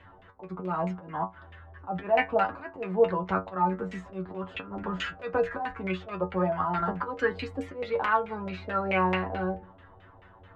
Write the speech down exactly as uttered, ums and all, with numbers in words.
kot glasbeno. A bi rekla, kaj te je vodilo v ta korak, da si se odločila, da boš pred kratkim išel, da povem, Ana? Tako, to je čisto sveži album, išel je uh,